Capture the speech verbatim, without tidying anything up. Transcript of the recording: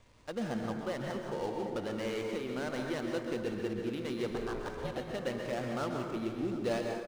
adaha noqdeen halka ugu badan ee ay ka imaanayaan dadka dardargelinaya baxaqyada ka dhanka ah maamulka Yahuudda